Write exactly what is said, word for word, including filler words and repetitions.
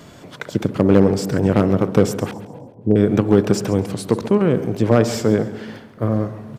какие-то проблемы на стороне раннера тестов и другой тестовой инфраструктуры, девайсы